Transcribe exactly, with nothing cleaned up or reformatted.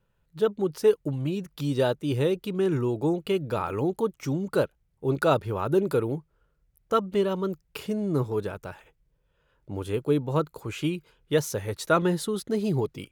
जब मुझसे उम्मीद की जाती है कि मैं लोगों के गालों को चूम कर उनका अभिवादन करूँ तब मेरा मन खिन्न हो जाता है। मुझे कोई बहुत खुशी या सहजता महसूस नहीं होती।